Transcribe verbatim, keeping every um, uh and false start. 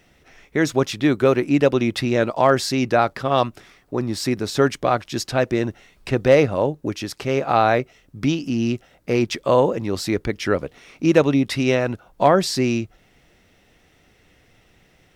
Here's what you do. Go to E W T N R C dot com. When you see the search box, just type in Kibeho, which is K I B E H O, and you'll see a picture of it. E W T N R C